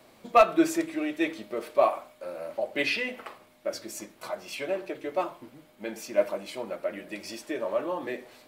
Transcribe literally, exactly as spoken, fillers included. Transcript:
coupables de sécurité qui ne peuvent pas euh, empêcher, parce que c'est traditionnel quelque part, même si la tradition n'a pas lieu d'exister normalement, mais